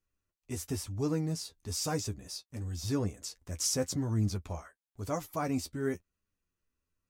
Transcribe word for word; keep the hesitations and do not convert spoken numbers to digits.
It's this willingness, decisiveness, and resilience that sets Marines apart. With our fighting spirit,